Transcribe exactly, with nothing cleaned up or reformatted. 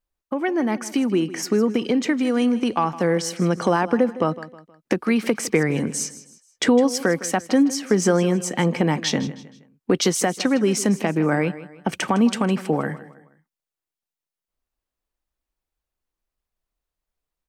Over the next few weeks, we will be interviewing the authors from the collaborative book, The Grief Experience, Tools for Acceptance, Resilience, and Connection, which is set to release in February of twenty twenty-four.